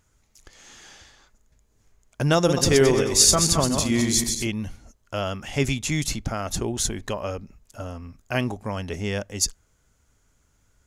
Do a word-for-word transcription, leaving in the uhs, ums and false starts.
Another material that is sometimes used in um, heavy duty power tools, so we've got a um, angle grinder here, is